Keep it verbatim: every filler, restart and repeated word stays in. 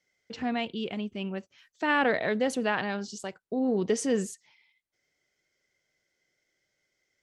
time I eat anything with fat or, or this or that. And I was just like, oh, this is,